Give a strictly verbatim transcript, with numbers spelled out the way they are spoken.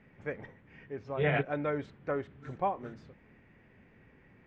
thing. It's like, yeah. and those those compartments